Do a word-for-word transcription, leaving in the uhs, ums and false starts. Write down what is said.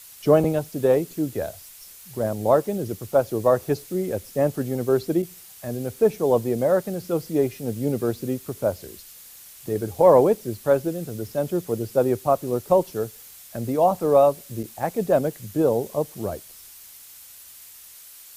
Joining us today, two guests. Graham Larkin is a professor of art history at Stanford University and an official of the American Association of University Professors. David Horowitz is president of the Center for the Study of Popular Culture and the author of The Academic Bill of Rights.